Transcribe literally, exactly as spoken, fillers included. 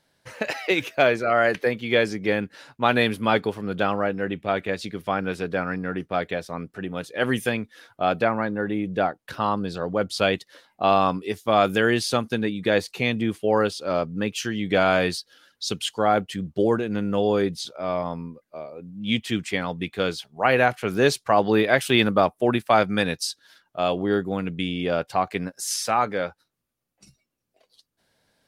Hey guys, all right. Thank you guys again. My name's Michael from the Downright Nerdy Podcast. You can find us at Downright Nerdy Podcast on pretty much everything. Uh, downright nerdy dot com is our website. Um, if uh, there is something that you guys can do for us, uh, make sure you guys subscribe to Bored and Annoyed's um, uh, YouTube channel, because right after this, probably actually in about forty-five minutes, uh, we're going to be uh, talking Saga.